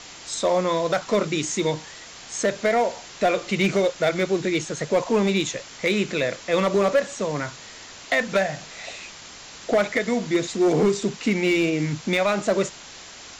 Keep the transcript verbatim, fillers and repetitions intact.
Sono d'accordissimo. Se però, te lo, ti dico dal mio punto di vista, se qualcuno mi dice che Hitler è una buona persona, e beh, qualche dubbio su, su chi mi, mi avanza questo